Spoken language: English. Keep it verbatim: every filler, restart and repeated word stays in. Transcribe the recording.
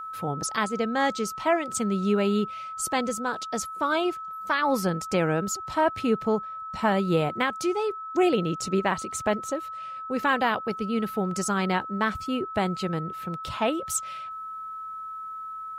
forms. As it emerges, parents in the U A E spend as much as five thousand dirhams per pupil per year. Now, do they really need to be that expensive? We found out with the uniform designer Matthew Benjamin from Capes.